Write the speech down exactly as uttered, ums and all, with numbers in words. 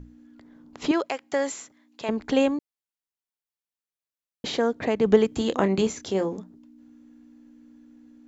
Few actors can claim commercial credibility on this scale.